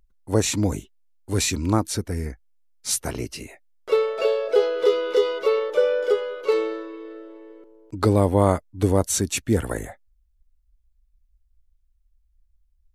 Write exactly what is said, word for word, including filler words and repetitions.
Восьмой. Восемнадцатое столетие. Глава двадцать первая.